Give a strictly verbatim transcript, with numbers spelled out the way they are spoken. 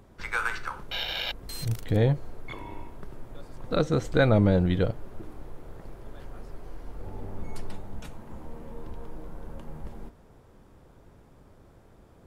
Richtung. Okay. Das ist Slenderman wieder.